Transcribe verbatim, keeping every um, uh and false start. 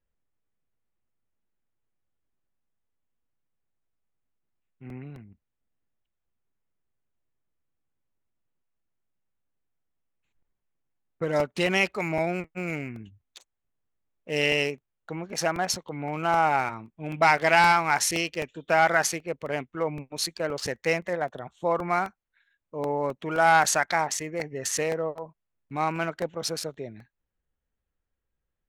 Mm, pero tiene como un, un, eh, ¿cómo que se llama eso? Como una, un background así que tú te agarras así que, por ejemplo, música de los setenta y la transforma o tú la sacas así desde cero, más o menos qué proceso tiene.